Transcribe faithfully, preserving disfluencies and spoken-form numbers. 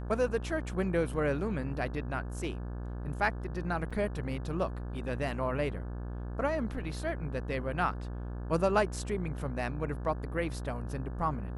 Whether the church windows were illumined, I did not see. In fact, it did not occur to me to look, either then or later. But I am pretty certain that they were not, or the light streaming from them would have brought the gravestones into prominence.